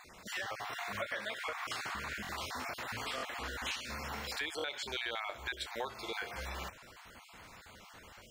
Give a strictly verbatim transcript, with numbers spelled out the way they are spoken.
Yeah. Okay. Steve actually uh, did some work today.